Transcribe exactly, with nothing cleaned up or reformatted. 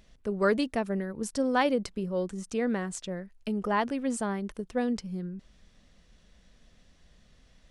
The worthy governor was delighted to behold his dear master, and gladly resigned the throne to him.